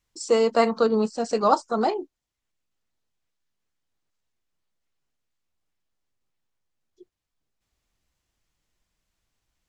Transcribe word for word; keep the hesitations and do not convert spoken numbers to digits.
Você perguntou de mim se você gosta também?